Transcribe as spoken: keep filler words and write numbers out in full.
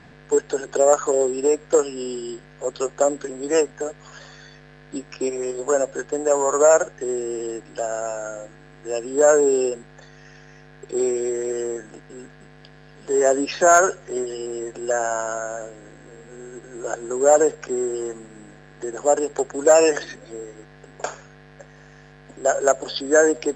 puestos de trabajo directos y otros tanto indirectos, y que bueno, pretende abordar eh, la realidad de, eh, de avisar eh, la, los lugares que de los barrios populares, eh, la, la posibilidad de que